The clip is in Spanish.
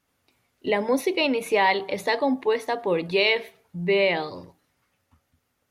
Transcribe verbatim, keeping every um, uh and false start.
La música inicial está compuesta por Jeff Beal.